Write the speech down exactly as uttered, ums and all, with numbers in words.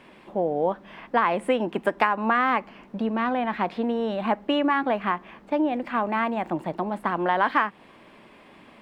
โหหลายสิ่งกิจกรรมมากดีมากเลยนะคะที่นี่แฮปปี้มากเลยค่ะถ้างั้นคราวหน้าเนี่ยสงสัยต้องมาซ้ำแล้วล่ะค่ะ